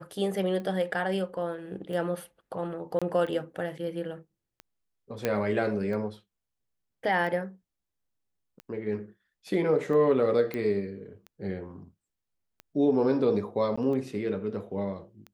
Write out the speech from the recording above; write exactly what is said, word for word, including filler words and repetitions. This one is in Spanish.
quince minutos de cardio con, digamos, como con coreo, por así decirlo. O sea, bailando, digamos. Claro. Muy bien. Sí, no, yo la verdad que eh, hubo un momento donde jugaba muy seguido la pelota, jugaba